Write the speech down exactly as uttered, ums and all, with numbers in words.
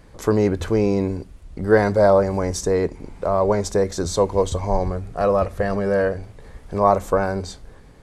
For me, between Grand Valley and Wayne State, uh, Wayne State because it's so close to home, and I had a lot of family there and a lot of friends.